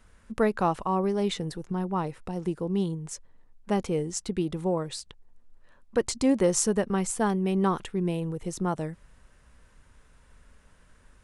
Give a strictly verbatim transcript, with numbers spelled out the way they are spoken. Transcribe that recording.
break off all relations with my wife by legal means, that is, to be divorced, but to do this so that my son may not remain with his mother.